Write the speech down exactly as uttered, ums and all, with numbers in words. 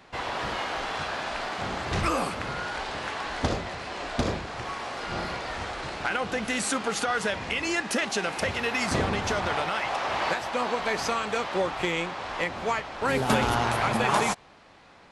I don't think these superstars have any intention of taking it easy on each other tonight. That's not what they signed up for, King. And quite frankly, I think these...